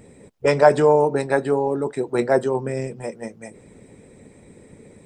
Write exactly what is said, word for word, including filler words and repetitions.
venga yo, venga yo, lo que, venga yo me, me, me, me